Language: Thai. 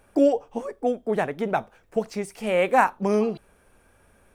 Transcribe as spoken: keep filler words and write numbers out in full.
กูเฮ้ยกูกูอยากจะกินแบบพวกชีสเค้กอ่ะมึง